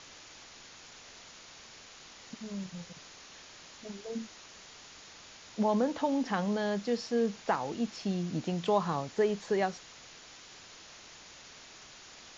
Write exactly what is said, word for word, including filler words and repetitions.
嗯，我们我们通常呢，就是早一期已经做好这一次要